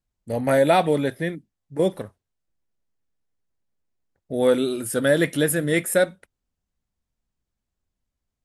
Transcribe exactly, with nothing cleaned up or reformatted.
ده هم هيلعبوا الاثنين بكره، والزمالك لازم يكسب.